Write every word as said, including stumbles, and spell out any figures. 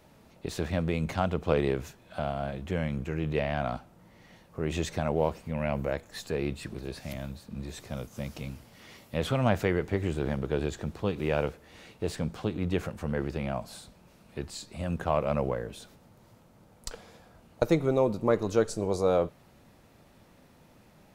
It's of him being contemplative uh, during Dirty Diana, where he's just kind of walking around backstage with his hands and just kind of thinking. And it's one of my favorite pictures of him because it's completely out of, it's completely different from everything else. It's him caught unawares. I think we know that Michael Jackson was a